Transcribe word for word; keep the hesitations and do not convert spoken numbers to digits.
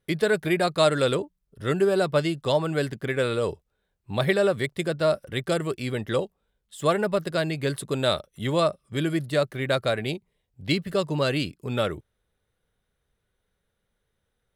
ఇతర క్రీడాకారులలో రెండువేల పది కామన్వెల్త్ క్రీడలలో మహిళల వ్యక్తిగత రికర్వ్ ఈవెంట్లో స్వర్ణ పతకాన్ని గెలుచుకున్న యువ విలువిద్యా క్రీడాకారిణి దీపికా కుమారి ఉన్నారు.